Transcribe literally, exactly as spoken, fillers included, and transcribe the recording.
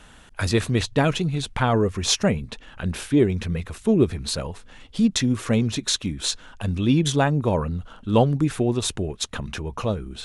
As if misdoubting his power of restraint and fearing to make a fool of himself, he too frames excuse and leaves Llangorren long before the sports come to a close.